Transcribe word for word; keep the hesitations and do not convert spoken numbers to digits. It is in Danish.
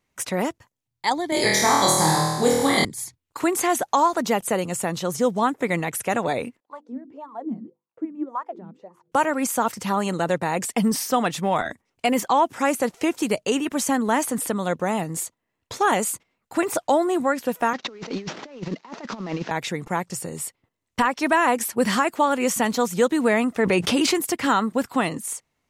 Trip? Elevate your travel style with Quince. Quince has all the jet-setting essentials you'll want for your next getaway, like European linen, premium luggage options, buttery soft Italian leather bags, and so much more. And is all priced at fifty to eighty percent less than similar brands. Plus, Quince only works with factories that use safe and ethical manufacturing practices. Pack your bags with high-quality essentials you'll be wearing for vacations to come with Quince.